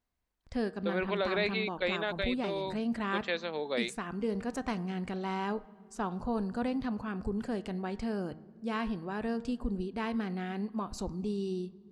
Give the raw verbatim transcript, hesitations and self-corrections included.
เธอกำลังทำตามคำบอกกล่าวของผู้ใหญ่อย่างเคร่งครัดอีกสามเดือนก็จะแต่งงานกันแล้วสองคนก็เร่งทำความคุ้นเคยกันไว้เถิดย่าเห็นว่าฤกษ์ที่คุณวิได้มานั้นเหมาะสมดี